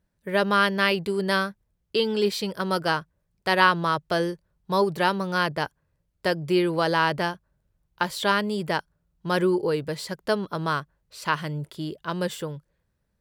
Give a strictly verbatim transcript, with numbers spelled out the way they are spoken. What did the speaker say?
ꯔꯃꯥꯅꯥꯏꯗꯨꯅ ꯏꯪ ꯂꯤꯁꯤꯡ ꯑꯃꯒ ꯇꯔꯥꯃꯥꯄꯜ ꯃꯧꯗ꯭ꯔꯥꯃꯉꯥꯗ ꯇꯛꯗꯤꯔꯋꯥꯂꯥꯗ ꯑꯁ꯭ꯔꯥꯅꯤꯗ ꯃꯔꯨ ꯑꯣꯏꯕ ꯁꯛꯇꯝ ꯑꯃ ꯁꯥꯍꯟꯈꯤ ꯑꯃꯁꯨꯡ